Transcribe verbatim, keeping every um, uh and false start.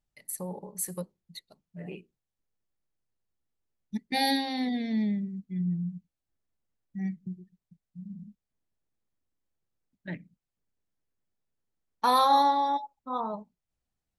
そう、すごい楽しかったり。うーん。うん。うん。はい。ああ、